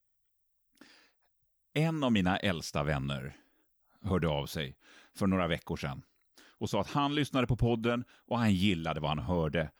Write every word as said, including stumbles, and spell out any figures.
En av mina äldsta vänner hörde av sig för några veckor sedan och sa att han lyssnade på podden och han gillade vad han hörde